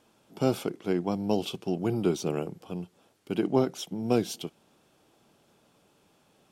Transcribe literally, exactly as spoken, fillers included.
perfectly when multiple windows are open, but it works most of